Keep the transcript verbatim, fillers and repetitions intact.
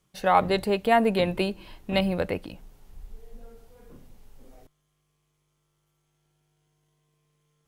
शराब के ठेकियां की गिनती नहीं वधेगी।